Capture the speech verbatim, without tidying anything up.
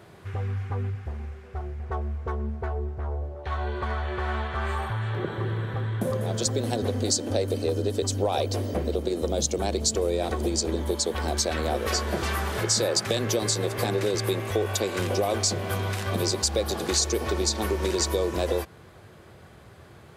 I've just been handed a piece of paper here that if it's right, it'll be the most dramatic story out of these Olympics or perhaps any others. It says, Ben Johnson of Canada has been caught taking drugs and is expected to be stripped of his one hundred metres gold medal.